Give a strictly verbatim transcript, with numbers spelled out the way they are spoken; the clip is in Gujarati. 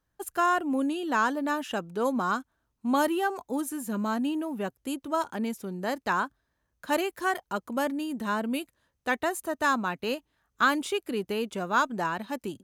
ઇતિહાસકાર મુની લાલના શબ્દોમાં, મરિયમ ઉઝ ઝમાનીનું વ્યક્તિત્વ અને સુંદરતા ખરેખર અકબરની ધાર્મિક તટસ્થતા માટે આંશિક રીતે જવાબદાર હતી.